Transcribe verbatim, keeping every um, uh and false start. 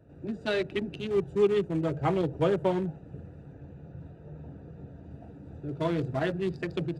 Inside Kim Kiyotsuji von der Kano Koi Form. Der Koi ist weiblich, sechsundvierzig